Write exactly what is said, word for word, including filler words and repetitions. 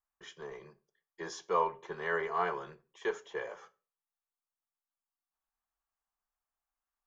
name is spelled Canary Island Chiffchaff.